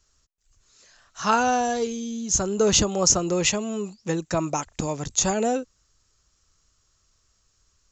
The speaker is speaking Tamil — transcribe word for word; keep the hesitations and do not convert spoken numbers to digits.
ஹாய், சந்தோஷமோ சந்தோஷம். Welcome back to our channel.